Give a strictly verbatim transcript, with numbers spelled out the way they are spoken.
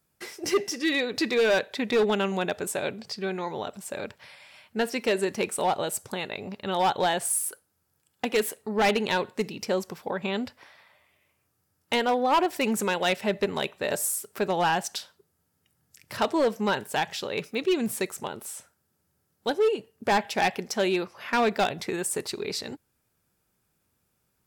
to, to do to do a to do a one-on-one episode, to do a normal episode. And that's because it takes a lot less planning and a lot less, I guess, writing out the details beforehand. And a lot of things in my life have been like this for the last couple of months, actually. Maybe even six months. Let me backtrack and tell you how I got into this situation.